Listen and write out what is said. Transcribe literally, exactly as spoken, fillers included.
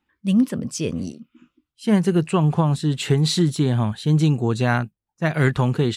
您怎么建议？现在这个状况是全世界哈先进国家在儿童可以